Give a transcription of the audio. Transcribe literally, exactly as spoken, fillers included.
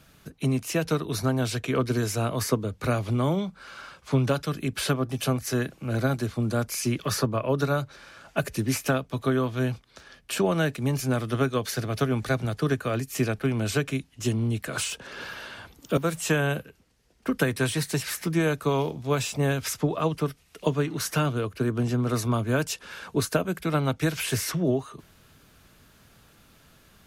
inicjator uznania rzeki Odry za osobę prawną, fundator i przewodniczący Rady Fundacji Osoba Odra, aktywista pokojowy, członek Międzynarodowego Obserwatorium Praw Natury Koalicji Ratujmy Rzeki, dziennikarz. Robercie, tutaj też jesteś w studiu jako właśnie współautor owej ustawy, o której będziemy rozmawiać. Ustawy, która na pierwszy słuch